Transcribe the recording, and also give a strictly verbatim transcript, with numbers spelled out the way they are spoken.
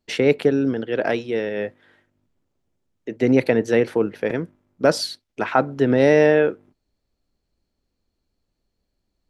مشاكل، من غير اي، الدنيا كانت زي الفل، فاهم؟ بس لحد ما